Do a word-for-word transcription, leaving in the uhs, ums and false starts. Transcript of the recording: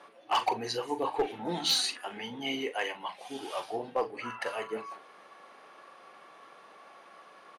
Akomeza avuga ko umunsi amenyeye aya makuru agomba guhita ajya ku